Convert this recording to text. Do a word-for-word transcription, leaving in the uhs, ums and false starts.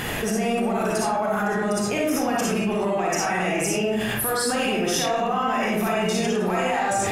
was named one of the top one hundred most influential people in the world by Time magazine. First Lady Michelle Obama invited you to the White House